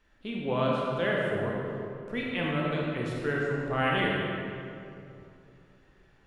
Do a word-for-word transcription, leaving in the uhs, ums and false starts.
He was, therefore, preeminently a spiritual pioneer.